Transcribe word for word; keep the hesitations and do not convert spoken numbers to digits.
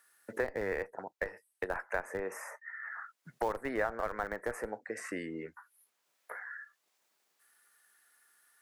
eh, estamos eh, en las clases por día. Normalmente hacemos que si